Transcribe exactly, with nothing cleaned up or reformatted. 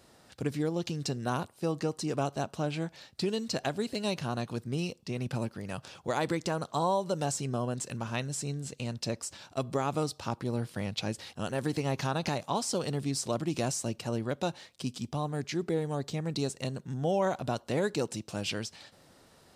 But if you're looking to not feel guilty about that pleasure, tune in to Everything Iconic with me, Danny Pellegrino, where I break down all the messy moments and behind-the-scenes antics of Bravo's popular franchise. And on Everything Iconic, I also interview celebrity guests like Kelly Ripa, Keke Palmer, Drew Barrymore, Cameron Diaz, and more about their guilty pleasures.